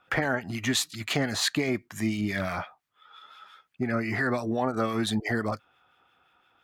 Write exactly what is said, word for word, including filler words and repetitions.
parent, you just, you can't escape the, uh, you know, you hear about one of those and you hear about